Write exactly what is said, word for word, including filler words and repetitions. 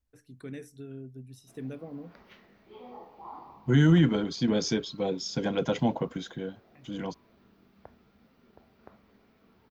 parce qu'ils connaissent de, de- du système d'avant, non? Oui, oui, oui, bah aussi, bah, c'est, bah, ça vient de l'attachement, quoi, plus que plus du lancer.